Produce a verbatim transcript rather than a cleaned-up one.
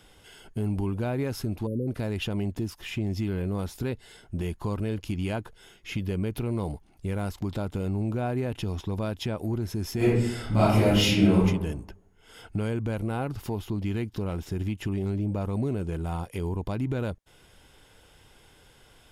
În Bulgaria sunt oameni care își amintesc și în zilele noastre de Cornel Chiriac și de Metronom. Era ascultată în Ungaria, Cehoslovacia, U R S S, ba chiar și în Occident. Noel Bernard, fostul director al serviciului în limba română de la Europa Liberă,